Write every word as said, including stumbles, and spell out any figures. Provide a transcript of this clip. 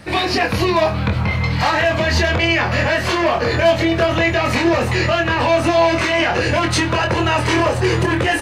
A revanche é sua, a revanche é minha, é sua. Eu vim das leis das ruas, Ana Rosa odeia, eu te bato nas ruas, porque